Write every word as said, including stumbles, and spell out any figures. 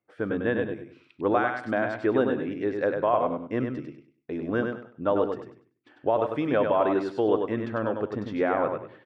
femininity. Relaxed masculinity is at bottom empty, a limp nullity, while the female body is full of internal potentiality.